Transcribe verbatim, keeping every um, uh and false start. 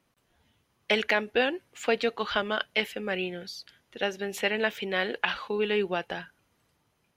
El campeón fue Yokohama F. Marinos, tras vencer en la final a Júbilo Iwata.